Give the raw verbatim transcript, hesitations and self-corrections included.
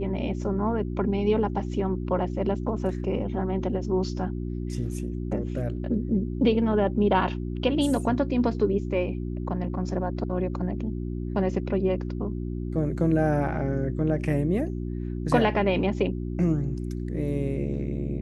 tiene eso, ¿no? De por medio la pasión por hacer las cosas que realmente les gusta. Sí, sí, total. Es digno de admirar. Qué lindo. ¿Cuánto tiempo estuviste con el conservatorio, con el, con ese proyecto? Con, con la, uh, con la academia. O sea, con la academia, sí. Eh...